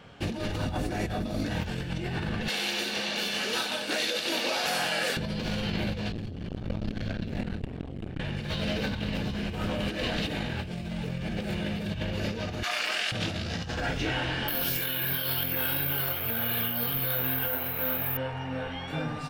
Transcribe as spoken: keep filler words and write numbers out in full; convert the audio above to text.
I'm afraid of a man, yeah. I'm afraid of the world. I can't.